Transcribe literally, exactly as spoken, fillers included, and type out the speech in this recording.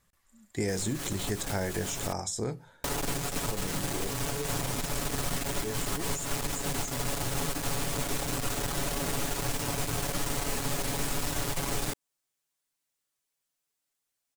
Der südliche Teil der Straße von den Wohnhäusern der Spitze